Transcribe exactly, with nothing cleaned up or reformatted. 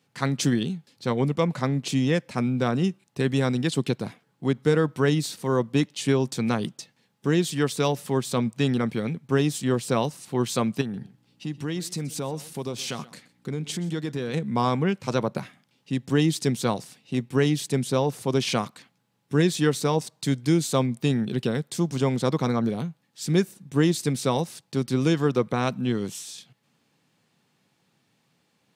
강추위. 자, 오늘 밤 강추위에 단단히 대비하는 게 좋겠다. We'd better brace for a big chill tonight. Brace yourself for something 이란 표현. Brace yourself for something. He braced himself for the shock. 그는 충격에 대해 마음을 다잡았다. He braced himself. He braced himself for the shock. Brace yourself to do something. 이렇게 to 부정사도 가능합니다. Smith braced himself to deliver the bad news.